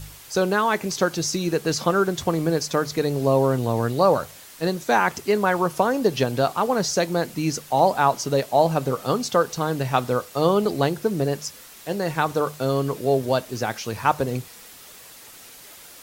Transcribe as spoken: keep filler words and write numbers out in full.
So now I can start to see that this one hundred twenty minutes starts getting lower and lower and lower. And in fact, in my refined agenda, I want to segment these all out so they all have their own start time, they have their own length of minutes, and they have their own, well, what is actually happening.